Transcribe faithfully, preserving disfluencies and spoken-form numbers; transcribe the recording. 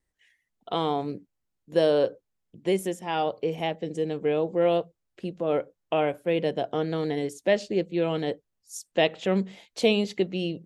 Um, the this is how it happens in the real world. People are, are afraid of the unknown, and especially if you're on a spectrum, change could be